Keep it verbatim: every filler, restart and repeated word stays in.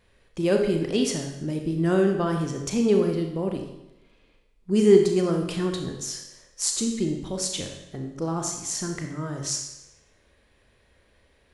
The opium eater may be known by his attenuated body, withered yellow countenance, stooping posture, and glassy sunken eyes.